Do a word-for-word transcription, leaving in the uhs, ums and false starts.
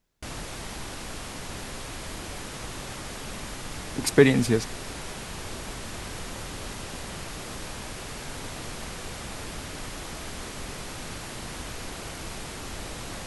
Experiencias.